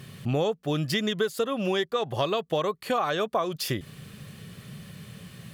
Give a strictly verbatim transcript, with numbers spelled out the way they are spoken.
ମୋ ପୁଞ୍ଜି ନିବେଶରୁ ମୁଁ ଏକ ଭଲ ପରୋକ୍ଷ ଆୟ ପାଉଛି।